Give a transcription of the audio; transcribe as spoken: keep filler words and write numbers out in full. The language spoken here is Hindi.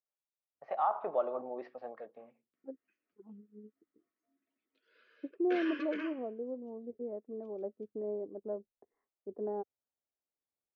वैसे आप क्यों बॉलीवुड मूवीज पसंद करती हैं? बट हम्म, इसमें मतलब जो हॉलीवुड मूवी थी है, तुमने बोला कि इसमें मतलब इतना